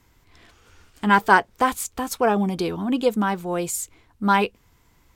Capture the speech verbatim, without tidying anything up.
And I thought, that's that's what I want to do. I want to give my voice, my